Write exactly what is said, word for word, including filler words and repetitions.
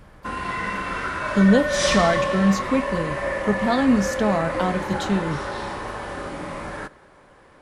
The lift's charge burns quickly, propelling the star out of the tube.